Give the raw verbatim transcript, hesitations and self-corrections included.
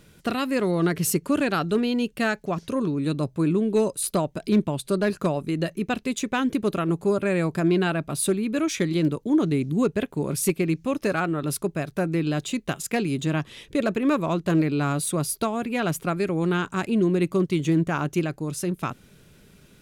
tra Verona, che si correrà domenica quattro luglio dopo il lungo stop imposto dal Covid. I partecipanti potranno correre o camminare a passo libero scegliendo uno dei due percorsi che li porteranno alla scoperta della città scaligera. Per la prima volta nella sua storia la Stra Verona ha i numeri contingentati. La corsa infatti